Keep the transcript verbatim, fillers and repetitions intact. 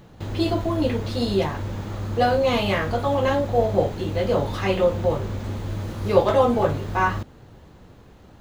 พี่ก็พูดงี้ทุกทีอ่ะแล้วไงอ่ะก็ต้องมานั่งโกหกอีกแล้วเดี๋ยวใครโดนบ่นโยก็โดนบ่นอีกปะ